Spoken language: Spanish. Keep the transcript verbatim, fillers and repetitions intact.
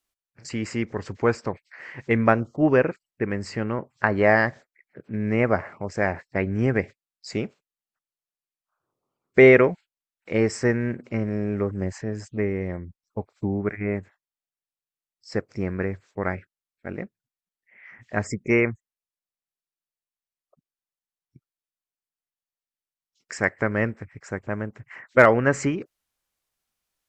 Sí, sí, por supuesto. En Vancouver, te menciono, allá neva, o sea, hay nieve, ¿sí? Pero es en, en los meses de octubre, septiembre, por ahí, ¿vale? Así que, exactamente, exactamente. Pero aún así,